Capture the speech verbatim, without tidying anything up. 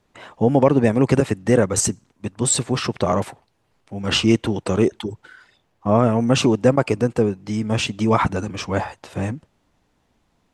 هم برضو بيعملوا كده في الدرة، بس بتبص في وشه بتعرفه، ومشيته وطريقته. اه يعني هو ماشي قدامك، ان انت دي ماشي، دي واحدة، ده مش واحد، فاهم؟